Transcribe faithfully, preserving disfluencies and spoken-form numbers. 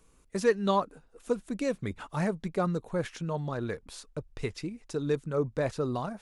Is it not, for, forgive me, I have begun the question on my lips, a pity to live no better life?